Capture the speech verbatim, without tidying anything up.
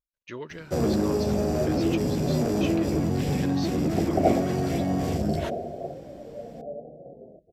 Georgia, Wisconsin, Massachusetts, Michigan, Tennessee,